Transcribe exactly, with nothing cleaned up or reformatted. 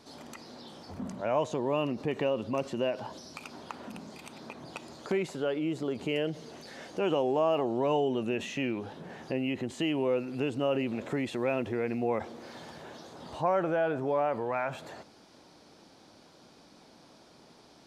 I also run and pick out as much of that crease as I easily can. There's a lot of roll of this shoe, and you can see where there's not even a crease around here anymore. Part of that is where I've rashed.